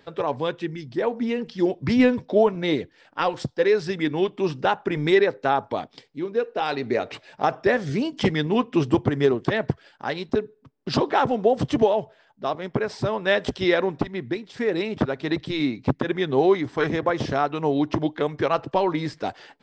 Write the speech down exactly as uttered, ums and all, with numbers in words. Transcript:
centroavante Miguel Biancone, aos treze minutos da primeira etapa. E um detalhe, Beto, até vinte minutos do primeiro tempo, a Inter jogava um bom futebol. Dava a impressão, né, de que era um time bem diferente daquele que, que terminou e foi rebaixado no último Campeonato Paulista.